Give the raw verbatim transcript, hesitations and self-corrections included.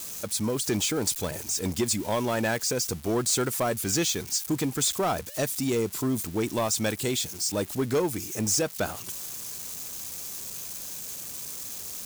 most insurance plans and gives you online access to board-certified physicians who can prescribe F D A-approved weight loss medications like Wegovy and Zepbound.